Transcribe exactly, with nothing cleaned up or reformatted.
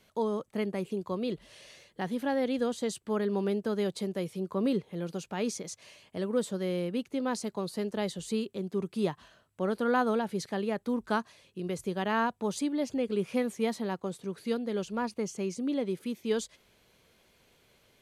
o treinta y cinco mil. La cifra de heridos es por el momento de ochenta y cinco mil en los dos países. El grueso de víctimas se concentra, eso sí, en Turquía. Por otro lado, la Fiscalía turca investigará posibles negligencias en la construcción de los más de seis mil edificios